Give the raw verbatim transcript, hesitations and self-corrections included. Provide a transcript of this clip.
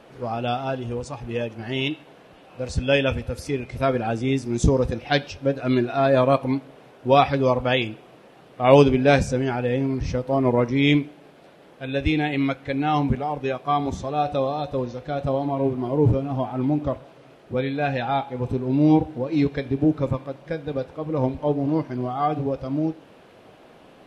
وعلى آله وصحبه أجمعين. درس الليلة في تفسير الكتاب العزيز من سورة الحج بدءا من الآية رقم واحد وأربعين. أعوذ بالله السميع العليم من الشيطان الرجيم. الذين إن مكناهم في الأرض أقاموا الصلاة وآتوا الزكاة وأمروا بالمعروف ونهوا عن المنكر ولله عاقبة الأمور وإن يكذبوك فقد كذبت قبلهم قوم نوح وعاد وثمود